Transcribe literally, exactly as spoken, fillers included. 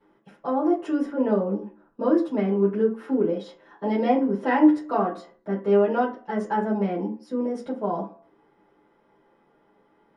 If all the truth were known, most men would look foolish, and the men who thanked God that they were not as other men soonest to fall.